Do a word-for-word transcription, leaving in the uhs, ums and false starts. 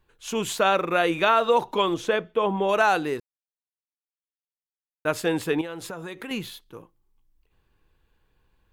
sus arraigados conceptos morales, las enseñanzas de Cristo.